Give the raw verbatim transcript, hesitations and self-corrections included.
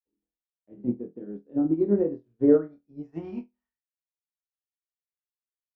I think that there's, and on the internet it's very easy